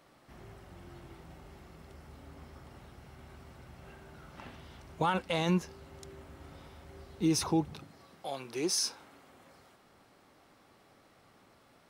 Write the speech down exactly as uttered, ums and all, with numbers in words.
One end is hooked on this,